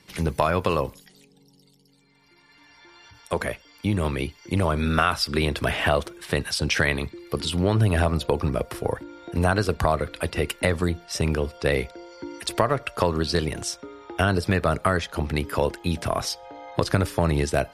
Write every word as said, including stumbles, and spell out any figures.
in the bio below. Okay, you know me. You know I'm massively into my health, fitness and training, but there's one thing I haven't spoken about before, and that is a product I take every single day. It's a product called Resilience, and it's made by an Irish company called Ethos. What's kind of funny is that